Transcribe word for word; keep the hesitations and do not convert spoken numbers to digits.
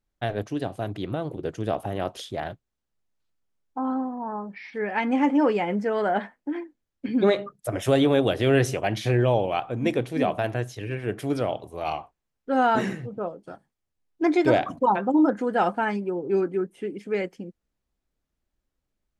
哎的猪脚饭比曼谷的猪脚饭要甜。哦，是，哎，您还挺有研究的。因为怎么说？因为我就是喜欢吃肉啊。呃那个猪脚嗯，饭它其实是猪肘子啊。对啊，猪肘子。那这个和对，广东的猪脚饭有有有区，是不是也挺？